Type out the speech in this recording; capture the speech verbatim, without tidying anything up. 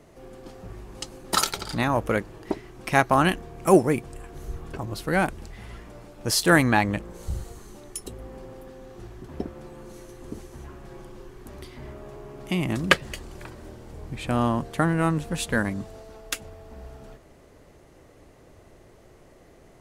Now I'll put a cap on it. Oh, wait. Almost forgot. The stirring magnet. And we shall turn it on for stirring.